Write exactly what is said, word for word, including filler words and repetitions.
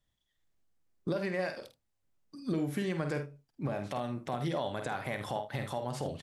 แล้วทีเนี้ยลูฟี่มันจะเหมือนตอนตอนที่ออกมาจากแฮนค็อกแฮนค็อกมาส่ง